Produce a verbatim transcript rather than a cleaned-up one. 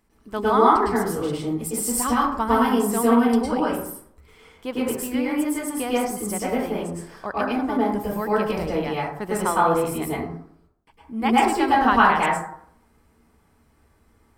The, the long-term solution is to stop buying so many toys. Give experiences as gifts instead of things, or implement the four gift idea for this holiday season. Next week on the podcast,